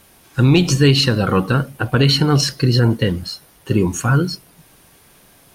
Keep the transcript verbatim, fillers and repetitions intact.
Enmig d'eixa derrota apareixen els crisantems, triomfals.